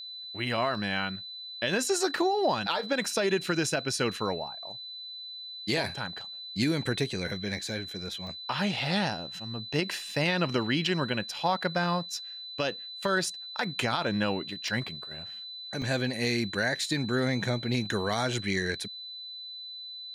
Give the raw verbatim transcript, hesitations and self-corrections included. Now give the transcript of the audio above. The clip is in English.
We are, man. And this is a cool one. I've been excited for this episode for a while. Yeah. Long time coming. You in particular have been excited for this one. I have. I'm a big fan of the region we're going to talk about. But first, I got to know what you're drinking, Griff. I'm having a Braxton Brewing Company garage beer. It's a